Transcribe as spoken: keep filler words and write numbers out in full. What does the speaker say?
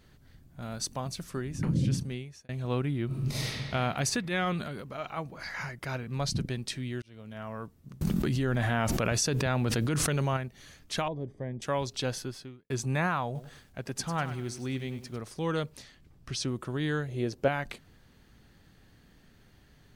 uh, sponsor-free, so it's just me saying hello to you. Uh, I sit down, uh, I, God, it must have been two years ago now, or a year and a half, but I sat down with a good friend of mine, childhood friend, Charles Jessis, who is now, at the time, he was leaving to go to Florida, pursue a career. He is back.